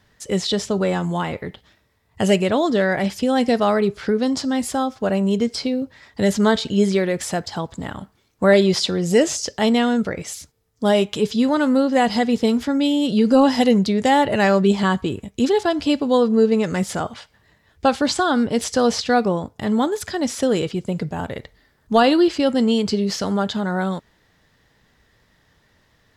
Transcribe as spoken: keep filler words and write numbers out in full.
It's just the way I'm wired. As I get older, I feel like I've already proven to myself what I needed to, and it's much easier to accept help now. Where I used to resist, I now embrace. Like, if you want to move that heavy thing for me, you go ahead and do that and I will be happy, even if I'm capable of moving it myself. But for some, it's still a struggle, and one that's kind of silly if you think about it. Why do we feel the need to do so much on our own?